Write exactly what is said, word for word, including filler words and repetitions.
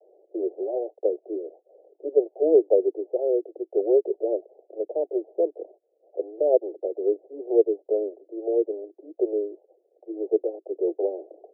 He was lost by fear, driven forward by the desire to get to work at once and accomplish something, and maddened by the refusal of his brain to do more than repeat the news that he was about to go blind.